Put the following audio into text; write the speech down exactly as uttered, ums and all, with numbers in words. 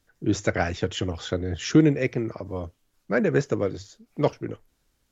Österreich hat schon noch seine schönen Ecken, aber nein, der Westerwald ist noch schöner.